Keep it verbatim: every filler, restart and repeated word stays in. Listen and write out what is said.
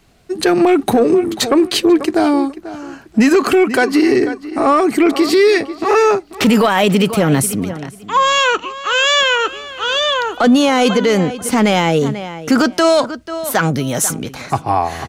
정말 공처럼 키울 기다. 니도 그럴까지? 어, 그럴 기지? 어? 그리고 아이들이 태어났습니다. 언니의 아이들은 사내 아이, 그것도 쌍둥이였습니다.